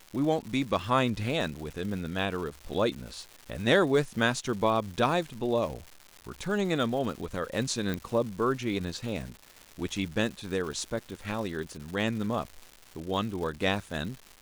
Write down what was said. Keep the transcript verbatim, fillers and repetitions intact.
we won't be behindhand with him in the matter of politeness." And therewith Master Bob dived below, returning in a moment with our ensign and club burgee in his hand, which he bent to their respective halyards and ran them up, the one to our gaff end,